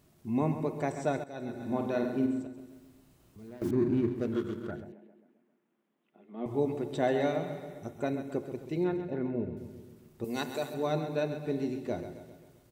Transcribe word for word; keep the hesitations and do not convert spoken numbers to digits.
memperkasakan modal insan melalui pendidikan. Almarhum percaya akan kepentingan ilmu, pengetahuan dan pendidikan